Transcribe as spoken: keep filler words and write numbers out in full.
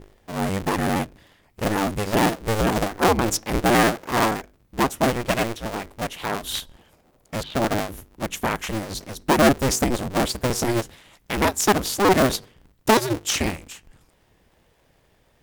uh, you better, you know, visit, visit other elements, and there, uh, that's where you get into, like, which house is sort of, which faction is, is better at these things or worse at these things, and that set of sliders doesn't change.